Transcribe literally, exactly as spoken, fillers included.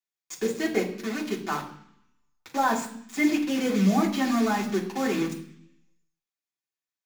specific to Wichita. Plus, syndicated more generalized recordings